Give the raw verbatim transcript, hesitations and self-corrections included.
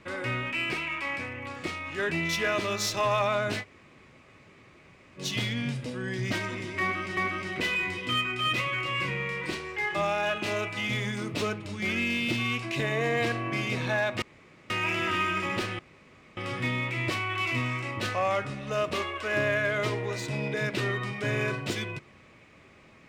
Your jealous heart you free. I love you, but we can't be happy. Our love affair was never meant to